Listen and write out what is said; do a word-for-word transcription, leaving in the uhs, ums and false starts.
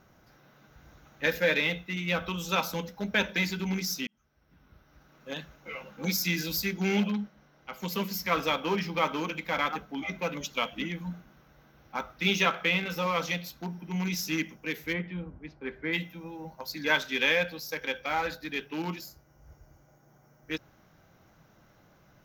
referente a todos os assuntos de competência do município. Né? O inciso segundo, a função fiscalizadora e julgadora de caráter político-administrativo atinge apenas aos agentes públicos do município, prefeito, vice-prefeito, auxiliares diretos, secretários, diretores,